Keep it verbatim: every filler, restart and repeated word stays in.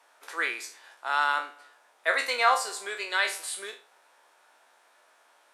threes. Um, everything else is moving nice and smooth.